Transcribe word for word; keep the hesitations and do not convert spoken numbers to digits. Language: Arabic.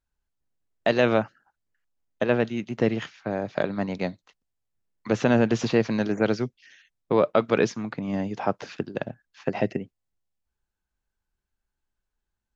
ألافا. ألافا دي دي تاريخ في, في ألمانيا جامد. بس أنا لسه شايف إن ليزارزو هو أكبر اسم ممكن ي- يتحط في ال- في الحتة دي.